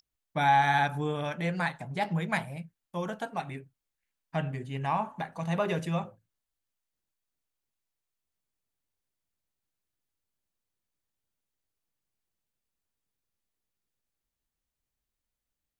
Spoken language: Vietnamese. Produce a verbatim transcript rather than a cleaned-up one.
và vừa đem lại cảm giác mới mẻ. Tôi rất thích loại biểu hình biểu diễn đó, bạn có thấy bao giờ chưa?